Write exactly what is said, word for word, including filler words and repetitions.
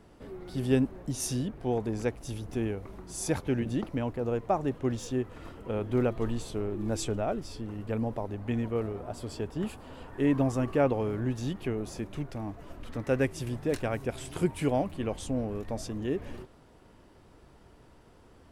qui viennent ici pour des activités certes ludiques, mais encadrées par des policiers de la police nationale, ici également par des bénévoles associatifs. Et dans un cadre ludique, c'est tout un, tout un tas d'activités à caractère structurant qui leur sont enseignées.